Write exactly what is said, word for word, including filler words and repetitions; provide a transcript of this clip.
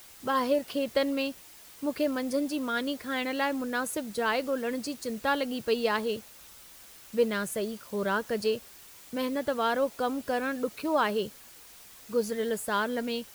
ॿाहिरि खेतनि में मूंखे मंझंदि जी मानी खाइण लाइ मुनासिब जाइ ॻोल्हण जी चिंता लॻी पई आहे। बिना सही खोराक जे महिनत वारो कमु करणु ॾुखियो आहे। गुज़िरियल साल में